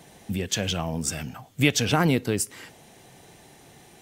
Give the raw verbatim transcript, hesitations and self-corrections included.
wieczerza on ze mną. Wieczerzanie to jest